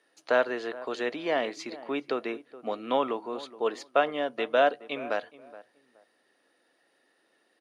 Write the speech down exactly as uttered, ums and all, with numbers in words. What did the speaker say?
Más tarde recorrería el circuito de monólogos por España de bar en bar.